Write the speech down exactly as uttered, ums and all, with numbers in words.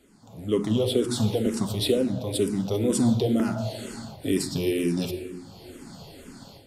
Lo que yo sé es que es un tema extraoficial, entonces mientras no sea un tema este, de